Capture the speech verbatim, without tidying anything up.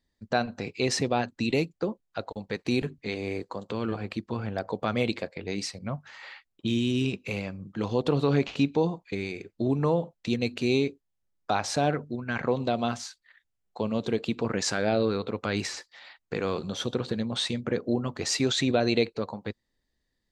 representante, ese va directo a competir eh, con todos los equipos en la Copa América, que le dicen, ¿no? Y eh, los otros dos equipos, eh, uno tiene que pasar una ronda más con otro equipo rezagado de otro país, pero nosotros tenemos siempre uno que sí o sí va directo a competir